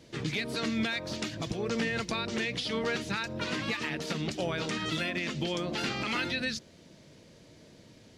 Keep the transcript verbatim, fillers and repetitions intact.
You get some Max, I put them in a pot, make sure it's hot. You add some oil, let it boil. I mind you this.